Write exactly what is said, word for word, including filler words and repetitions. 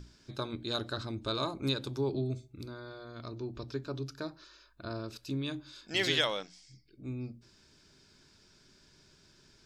tam Jarka Hampela, nie, to było u e, albo u Patryka Dudka e, w teamie. Nie gdzie, widziałem. M,